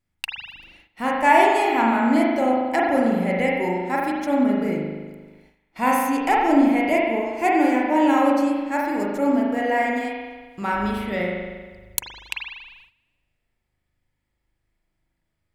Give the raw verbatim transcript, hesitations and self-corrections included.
Ha kae nye ha mamlɛtɔ eƒonyi he ɖe go hafi trɔ megbe? Ha si eƒonyi he ɖe go henɔ ya ƒe lãwo dzi hafi wòtrɔ megbe lae nye mamixɔe.